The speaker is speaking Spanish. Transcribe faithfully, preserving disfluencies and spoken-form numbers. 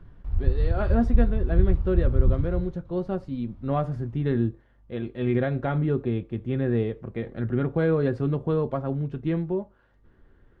Básicamente la misma historia, pero cambiaron muchas cosas y no vas a sentir el, el, el gran cambio que, que tiene de... Porque en el primer juego y el segundo juego pasa mucho tiempo